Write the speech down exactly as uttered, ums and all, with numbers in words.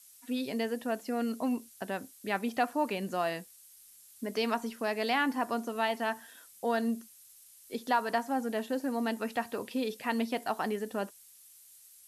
wie ich in der Situation um, oder ja, wie ich da vorgehen soll. Mit dem, was ich vorher gelernt habe und so weiter. Und ich glaube, das war so der Schlüsselmoment, wo ich dachte, okay, ich kann mich jetzt auch an die Situation